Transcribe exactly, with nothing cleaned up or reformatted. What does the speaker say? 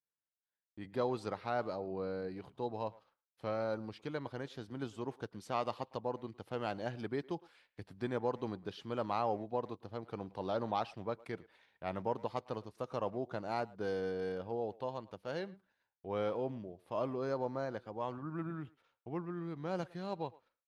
يتجوز رحاب او آه، يخطبها. فالمشكله ما كانتش يا زميلي الظروف كانت مساعده، حتى برضه انت فاهم يعني اهل بيته كانت الدنيا برضه متدشمله معاه، وابوه برضه انت فاهم كانوا مطلعينه معاش مبكر. يعني برضه حتى لو تفتكر ابوه كان قاعد آه، هو وطه انت فاهم وامه، فقال له ايه يابا مالك؟ ابوه عامل بلو بلو بلو. بلو بلو بلو. مالك يابا؟